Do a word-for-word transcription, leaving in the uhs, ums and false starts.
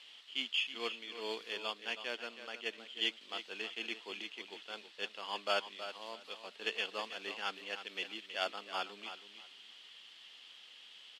هیچ جرمی رو اعلام نکردن مگر اینکه یک مسئله خیلی کلی که گفتن اتهام بر اینها به خاطر اقدام علیه امنیت ملی که الان معلوم نیست